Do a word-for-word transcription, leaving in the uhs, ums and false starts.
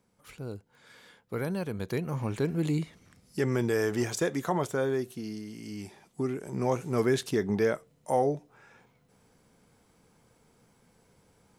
flad. Hvordan er det med den, og holde den ved lige? Jamen, øh, vi, har stadig, vi kommer stadigvæk i, i Nord, Nordvestkirken der, og